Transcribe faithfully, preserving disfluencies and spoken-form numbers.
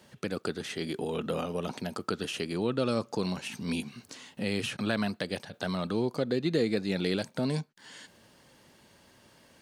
például a közösségi oldal, valakinek a közösségi oldala, akkor most mi? És lementegethetem a dolgokat, de egy ideig ez ilyen lélektani.